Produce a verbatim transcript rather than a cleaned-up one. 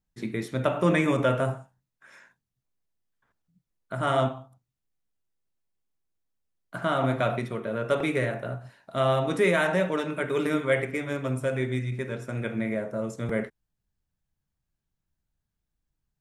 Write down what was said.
ऋषिकेश में तब तो नहीं होता था। हाँ। हाँ मैं काफी छोटा था तभी गया था। अ, मुझे याद है उड़न खटोले में बैठ के मैं मनसा देवी जी के दर्शन करने गया था, उसमें बैठ